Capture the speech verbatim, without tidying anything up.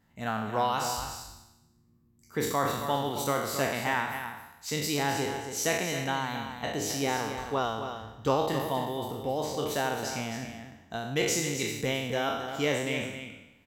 And on Ross, Chris Carson fumbled to start the second half. Cincy has it second and nine at the Seattle twelve. Dalton fumbles. The ball slips out of his hand. Uh, Mixon gets banged up. He has an injury.